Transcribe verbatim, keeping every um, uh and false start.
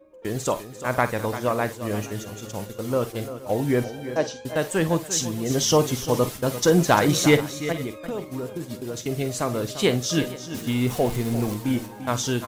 选手。那大家都知道赖志源选手是从这个乐天投援，但其实在最后几年的时候，其实投的比较挣扎一些，但也克服了自己这个先天上的限制以及后天的努力，那是